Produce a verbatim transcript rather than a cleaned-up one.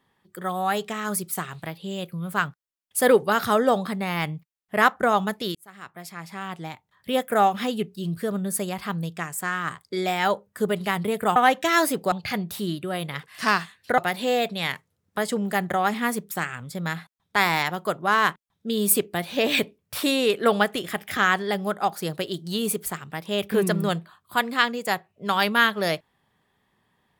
หนึ่งร้อยเก้าสิบสามประเทศคุณผู้ฟังสรุปว่าเขาลงคะแนนรับรองมติสหประชาชาติและเรียกร้องให้หยุดยิงเพื่อมนุษยธรรมในกาซาแล้วคือเป็นการเรียกร้องหนึ่งร้อยเก้าสิบกว่าทันทีด้วยนะค่ะรอบประเทศเนี่ยประชุมกันหนึ่งร้อยห้าสิบสามใช่ไหมแต่ปรากฏว่ามีสิบประเทศที่ลงมติคัดค้านและงดออกเสียงไปอีกยี่สิบสามประเทศคือจำนวนค่อนข้างที่จะน้อยมากเลย